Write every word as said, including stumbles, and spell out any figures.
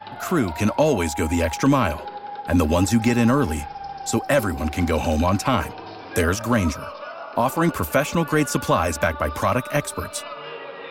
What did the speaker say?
Crew can always go the extra mile, and the ones who get in early so everyone can go home on time. There's Grainger, offering professional-grade supplies backed by product experts